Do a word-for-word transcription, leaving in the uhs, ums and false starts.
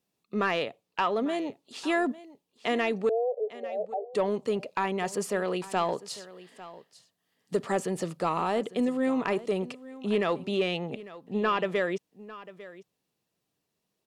my element my here, element and I will, and I will, don't think I necessarily felt the presence of God in the room. I think, you know, being not a very, not a very